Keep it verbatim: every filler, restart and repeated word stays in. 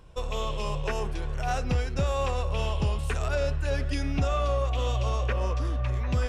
О-о-о, где родной дом, все это кино.